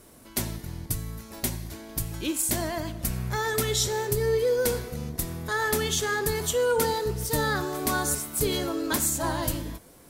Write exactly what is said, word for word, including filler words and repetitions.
He said, I wish I knew you, I wish I met you when time was still on my side.